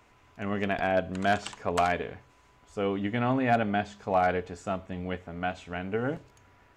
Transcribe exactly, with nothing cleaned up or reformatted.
and we're going to add Mesh Collider. So you can only add a Mesh Collider to something with a mesh renderer.